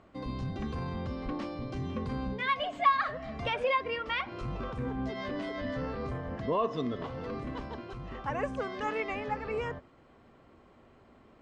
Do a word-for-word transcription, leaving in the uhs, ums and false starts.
नानिसा, कैसी लग रही हूँ मैं? बहुत सुंदर। अरे सुंदर ही नहीं लग रही है,